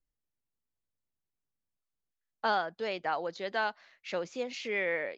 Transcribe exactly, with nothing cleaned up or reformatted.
呃，对的，我觉得首先是